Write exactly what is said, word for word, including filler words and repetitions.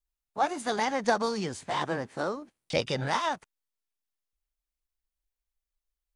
What is the letter W's favorite food? Chicken wrap.